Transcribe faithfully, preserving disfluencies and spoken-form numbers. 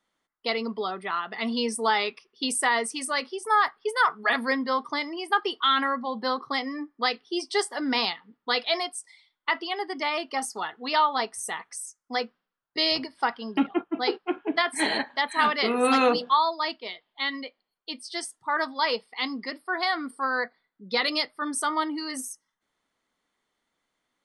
getting a blowjob. And he's like, he says, he's like, he's not, he's not Reverend Bill Clinton. He's not the Honorable Bill Clinton. Like, he's just a man. Like, and it's, at the end of the day, guess what? We all like sex. Like, big fucking deal. Like, that's, that's how it is. Like, we all like it. And it's just part of life. And good for him for getting it from someone who is